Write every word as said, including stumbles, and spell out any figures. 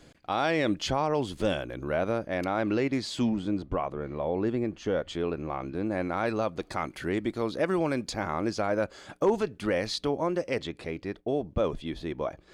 I am Charles Vernon, rather, and I'm Lady Susan's brother-in-law living in Churchill in London, and I love the country because everyone in town is either overdressed or undereducated, or both, you see, boy.